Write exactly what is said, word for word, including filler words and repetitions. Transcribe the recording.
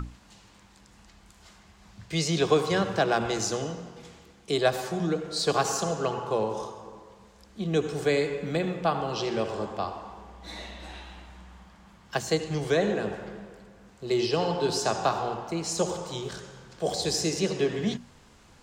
Puis il revient à la maison et la foule se rassemble encore. Ils ne pouvaient même pas manger leur repas. À cette nouvelle, les gens de sa parenté sortirent pour se saisir de lui